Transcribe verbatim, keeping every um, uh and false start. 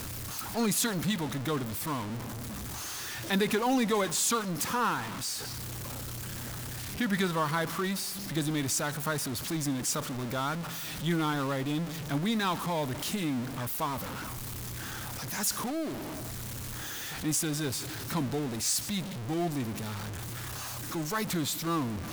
Only certain people could go to the throne. And they could only go at certain times. Here, because of our high priest, because he made a sacrifice that was pleasing and acceptable to God, you and I are right in, and we now call the king our father. Like, that's cool. And he says this, come boldly, speak boldly to God. Go right to his throne.